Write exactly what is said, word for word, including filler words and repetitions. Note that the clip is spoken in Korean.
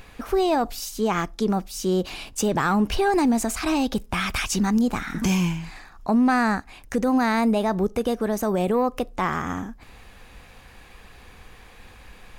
후회 없이 아낌없이 제 마음 표현하면서 살아야겠다 다짐합니다. 네. 엄마, 그동안 내가 못되게 굴어서 외로웠겠다.